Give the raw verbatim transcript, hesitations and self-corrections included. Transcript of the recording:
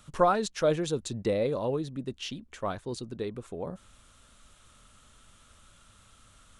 Prized treasures of today always be the cheap trifles of the day before?